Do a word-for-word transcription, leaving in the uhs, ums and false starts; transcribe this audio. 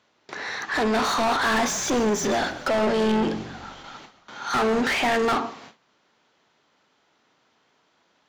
And how are things going on here now?